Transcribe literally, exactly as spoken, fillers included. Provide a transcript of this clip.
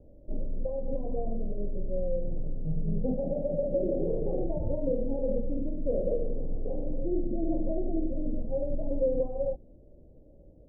That's not going to make it very nice. When that woman had a Secret Service, she's been holding these holes underwater.